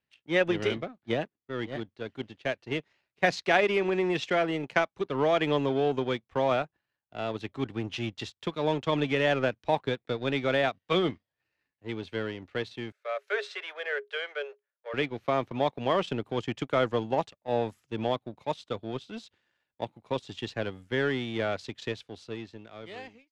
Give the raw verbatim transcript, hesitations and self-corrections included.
Yeah, we did. Yeah. Very yeah. good uh, good to chat to him. Cascadian winning the Australian Cup, put the writing on the wall the week prior. Uh, it was a good win. Gee, just took a long time to get out of that pocket, but when he got out, boom, he was very impressive. Uh, first city winner at Doomben, or at Eagle Farm for Michael Morrison, of course, who took over a lot of the Michael Costa horses. Michael Costa's just had a very uh, successful season over... Yeah, he